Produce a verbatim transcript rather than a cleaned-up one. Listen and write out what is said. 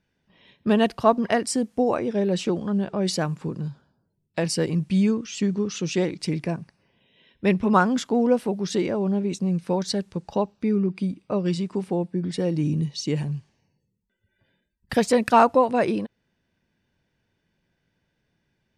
Men at kroppen altid bor i relationerne og i samfundet. Altså en biopsykosocial tilgang. Men på mange skoler fokuserer undervisningen fortsat på krop, biologi og risikoforebyggelse alene, siger han. Christian Gravgaard var en